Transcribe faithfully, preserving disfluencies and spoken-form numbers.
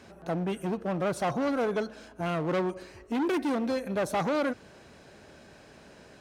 தம்பி இது போன்ற சகோதரர்கள் உறவு. இன்றைக்கு வந்து இந்த சகோதரர்